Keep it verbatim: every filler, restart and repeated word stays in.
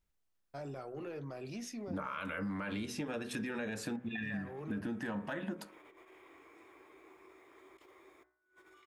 Ah, la uno es malísima. No, no es malísima. De hecho, tiene una canción de, La de uno. Twenty One Pilot.